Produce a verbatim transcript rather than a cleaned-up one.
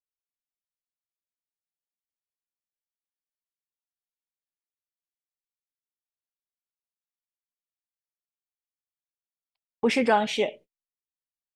不是装饰。